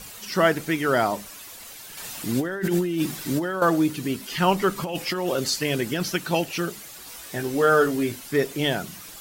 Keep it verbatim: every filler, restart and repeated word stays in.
to try to figure out where do we, where are we to be countercultural and stand against the culture, and where do we fit in?